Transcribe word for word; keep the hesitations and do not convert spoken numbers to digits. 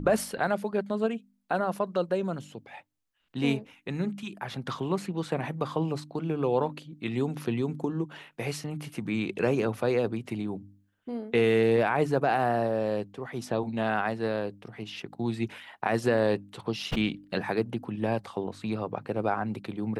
بس انا في وجهة نظري انا افضل دايما الصبح. ليه؟ مم. ان انت عشان تخلصي، بصي انا احب اخلص كل اللي وراكي اليوم في اليوم كله، بحيث ان انت تبقي رايقه وفايقه بقيه اليوم. مم. إيه، عايزه بقى تروحي ساونا، عايزه تروحي الشاكوزي، عايزه تخشي الحاجات دي كلها تخلصيها، بعد كده بقى عندك اليوم